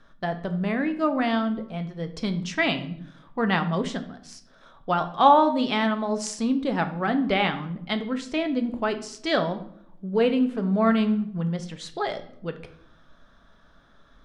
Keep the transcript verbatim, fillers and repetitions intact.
that the merry-go-round and the tin train were now motionless, while all the animals seemed to have run down and were standing quite still, waiting for the morning when Mister Split would come.